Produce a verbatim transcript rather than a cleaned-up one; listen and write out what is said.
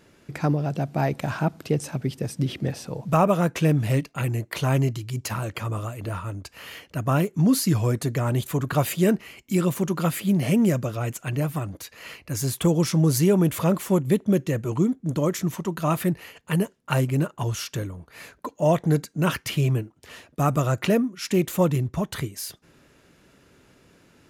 Kamera dabei gehabt, jetzt habe ich das nicht mehr so. Barbara Klemm hält eine kleine Digitalkamera in der Hand. Dabei muss sie heute gar nicht fotografieren. Ihre Fotografien hängen ja bereits an der Wand. Das Historische Museum in Frankfurt widmet der berühmten deutschen Fotografin eine eigene Ausstellung, geordnet nach Themen. Barbara Klemm steht vor den Porträts.